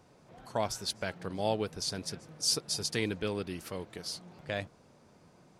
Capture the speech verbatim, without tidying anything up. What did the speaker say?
across the spectrum, all with a sense of s- sustainability focus. Okay.